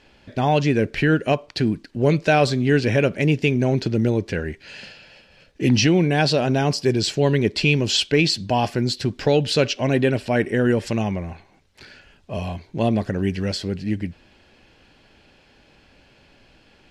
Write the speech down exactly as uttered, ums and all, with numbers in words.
Technology that appeared up to one thousand years ahead of anything known to the military. In June, NASA announced it is forming a team of space boffins to probe such unidentified aerial phenomena. Uh, well, I'm not going to read the rest of it. You could...